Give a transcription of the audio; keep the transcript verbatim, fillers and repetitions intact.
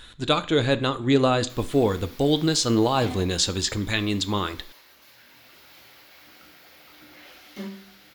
The doctor had not realized before the boldness and liveliness of his companion's mind.